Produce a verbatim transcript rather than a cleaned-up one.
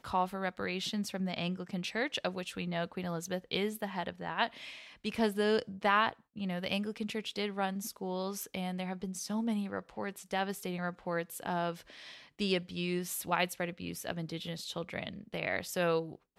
call for reparations from the Anglican Church, of which we know Queen Elizabeth is the head of that, because the that you know the Anglican Church did run schools, and there have been so many reports, devastating reports of the abuse, widespread abuse of Indigenous children there. So